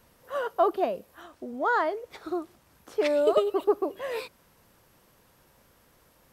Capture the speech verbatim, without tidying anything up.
Okay, one, two.